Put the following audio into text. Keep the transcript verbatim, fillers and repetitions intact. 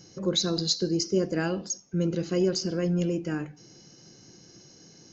Va cursar els estudis teatrals mentre feia el servei militar.